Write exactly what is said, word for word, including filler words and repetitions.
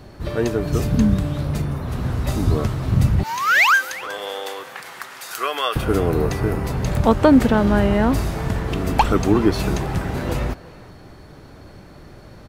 한이상처? 응. 뭐야? 어... 드라마 촬영하러 왔어요. 어떤 드라마예요? 음, 잘 모르겠어요.